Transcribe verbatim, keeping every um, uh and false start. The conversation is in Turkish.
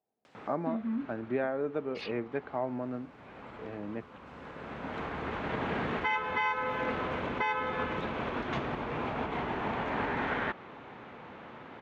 Hı Ama hı. hani bir yerde de böyle evde kalmanın e, ne